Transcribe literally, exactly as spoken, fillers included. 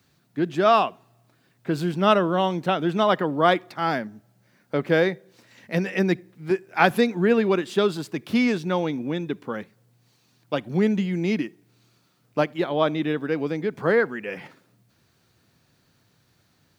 Good job. Because there's not a wrong time. There's not like a right time. Okay? And, and the, the I think really what it shows us, the key is knowing when to pray. Like, when do you need it? Like, yeah, oh, I need it every day. Well, then good, pray every day.